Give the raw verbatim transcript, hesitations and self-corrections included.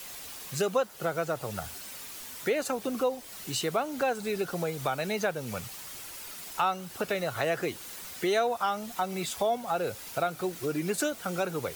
जोबोद रागा जाथावना। बे सावथुनखौ इसेबां गाज्रि रोखोमै बानायनाय जादोंमोन। आं फोथायनो हायाखै बेयाव आं आंनि सम आरो रांखौ ओरैनोसो थांगारहोबाय।